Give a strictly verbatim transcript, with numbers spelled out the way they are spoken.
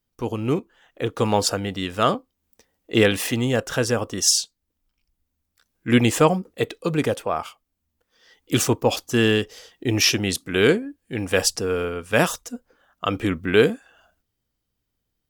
Pour nous, elle commence à midi vingt et elle finit à treize heures dix. L'uniforme est obligatoire. Il faut porter une chemise bleue, une veste verte, un pull bleu,